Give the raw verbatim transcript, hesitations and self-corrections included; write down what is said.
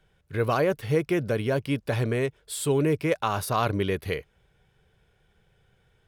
روایت ہے کہ دریا کی تہہ میں سونے کے آثار ملے تھے۔